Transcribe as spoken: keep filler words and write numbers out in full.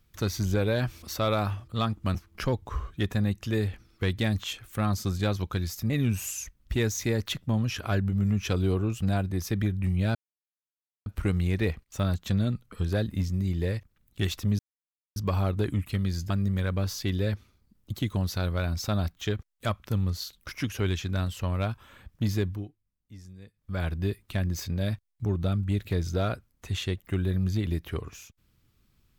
Sizlere Sarah Langman, çok yetenekli ve genç Fransız caz vokalistinin henüz piyasaya çıkmamış albümünü çalıyoruz. Neredeyse bir dünya premieri. Sanatçının özel izniyle geçtiğimiz baharda ülkemizde Anni Mirabassi ile iki konser veren sanatçı yaptığımız küçük söyleşiden sonra bize bu izni verdi. Kendisine buradan bir kez daha teşekkürlerimizi iletiyoruz.